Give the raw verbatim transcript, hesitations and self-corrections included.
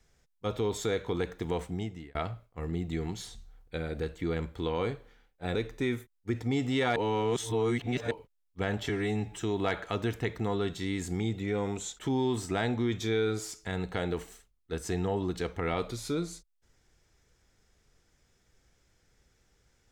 but also a collective of media or mediums uh, that you employ. And collective with media also venture into like other technologies, mediums, tools, languages, and kind of, let's say, knowledge apparatuses.